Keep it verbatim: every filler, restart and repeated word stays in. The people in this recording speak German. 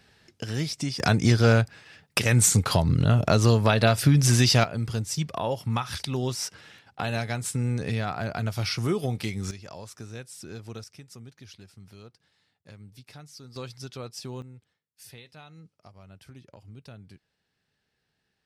richtig an ihre Grenzen kommen, ne? Also, weil da fühlen sie sich ja im Prinzip auch machtlos einer ganzen, ja, einer Verschwörung gegen sich ausgesetzt, wo das Kind so mitgeschliffen wird. Ähm, wie kannst du in solchen Situationen Vätern, aber natürlich auch Müttern